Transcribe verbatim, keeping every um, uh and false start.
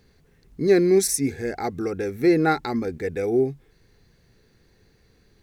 nye nu si he ablɔɖe vɛ na ame geɖewo.